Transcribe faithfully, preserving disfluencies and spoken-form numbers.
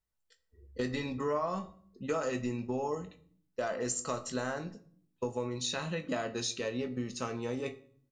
ادینبرا یا ادینبورگ در اسکاتلند دومین شهر گردشگری بریتانیای